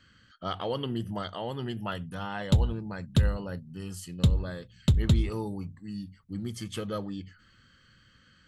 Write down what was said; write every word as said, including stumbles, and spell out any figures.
Uh, I want to meet my I want to meet my guy. I want to meet my girl like this, you know, like maybe oh we we we meet each other, we